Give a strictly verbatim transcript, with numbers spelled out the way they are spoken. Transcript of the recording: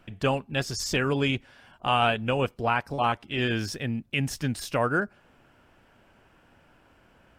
I don't necessarily uh, know if Blacklock is an instant starter.